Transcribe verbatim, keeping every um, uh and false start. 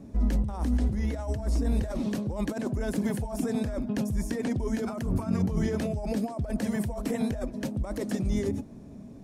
Uh, we are watching them. One penny friends we forcing them. Still see any boy, my papa no boy, more more banty we fucking them. Back at the knee.